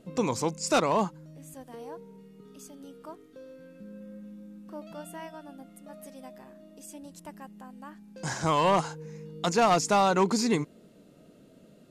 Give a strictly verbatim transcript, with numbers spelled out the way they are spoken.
とのそっちだろ。嘘だよ。一緒に行こう。高校最後の夏祭りだから一緒に行きたかったんだ。おう。あ、じゃあ明日ろくじに